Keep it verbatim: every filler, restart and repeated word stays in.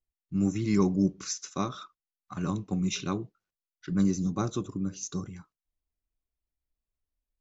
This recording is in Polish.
Mówili o głupstwach, ale on pomyślał, że będzie z nią bardzo trudna historia.